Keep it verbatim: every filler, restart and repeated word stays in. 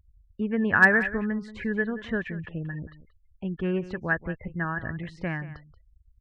Even the Irish woman's two little children came out, and gazed at what they could not understand.